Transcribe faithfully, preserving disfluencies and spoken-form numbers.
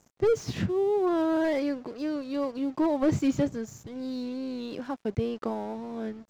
That's true what you you you you go overseas just to sleep half a day gone